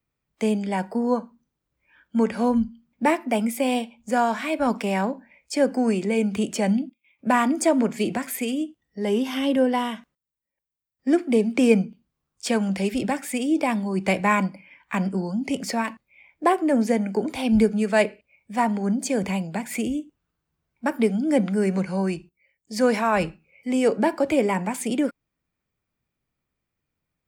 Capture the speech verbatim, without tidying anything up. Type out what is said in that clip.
tên là Cua. Một hôm, bác đánh xe do hai bò kéo chở củi lên thị trấn, bán cho một vị bác sĩ, lấy hai đô la. Lúc đếm tiền, trông thấy vị bác sĩ đang ngồi tại bàn, ăn uống thịnh soạn. Bác nông dân cũng thèm được như vậy và muốn trở thành bác sĩ. Bác đứng ngẩn người một hồi, rồi hỏi liệu bác có thể làm bác sĩ được.